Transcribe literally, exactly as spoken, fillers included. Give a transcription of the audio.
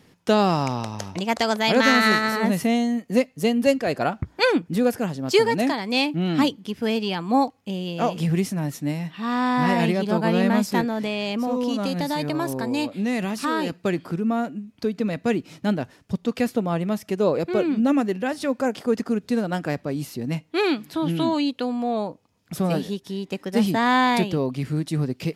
ありがとうございます。すみません、前前回から、うん、じゅうがつから始まったのね。じゅうがつからね、うん、はい、岐阜エリアも、えー、あ、岐阜リスナーですね。はい、はい、ありがとうございます。広がりましたので、もう聞いていただいてますかね。ね、ラジオやっぱり車といってもやっぱりなんだ、ポッドキャストもありますけど、やっぱり生でラジオから聞こえてくるっていうのがなんかやっぱりいいですよね。うん、そうそう、うん、いいと思う。ぜひ聞いてください。ちょっと岐阜地方でけ